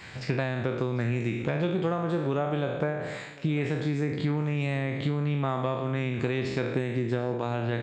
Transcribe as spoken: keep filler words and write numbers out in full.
आज के टाइम पे तो नहीं दिखता है, जो कि थोड़ा मुझे बुरा भी लगता है कि ये सब चीज़ें क्यों नहीं है, क्यों नहीं माँ बाप उन्हें इनकरेज करते हैं कि जाओ बाहर जा